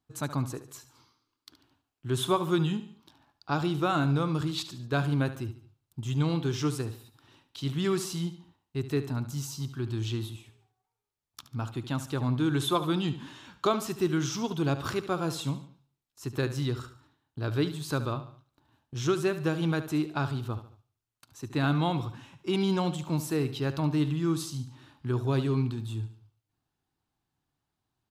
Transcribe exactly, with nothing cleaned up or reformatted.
cinquante-sept. Le soir venu, arriva un homme riche d'Arimathée, du nom de Joseph, qui lui aussi était un disciple de Jésus. Marc quinze, quarante-deux, le soir venu, comme c'était le jour de la préparation, c'est-à-dire la veille du sabbat, Joseph d'Arimathée arriva. C'était un membre éminent du conseil qui attendait lui aussi le royaume de Dieu.